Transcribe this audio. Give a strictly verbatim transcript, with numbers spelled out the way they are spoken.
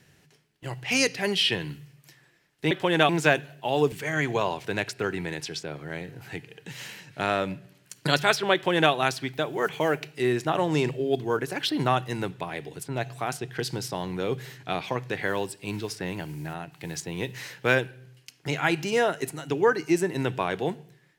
You know, pay attention. They pointed out things that all look very well for the next thirty minutes or so, right? Like, um, now, as Pastor Mike pointed out last week, that word hark is not only an old word, it's actually not in the Bible. It's in that classic Christmas song, though, uh, Hark the Heralds, Angels Sing. I'm not going to sing it. But the idea, it's not the word isn't in the Bible,